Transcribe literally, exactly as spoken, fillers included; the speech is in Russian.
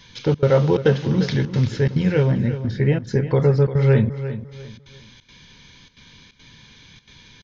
чтобы работать в русле функционирования Конференции по разоружению.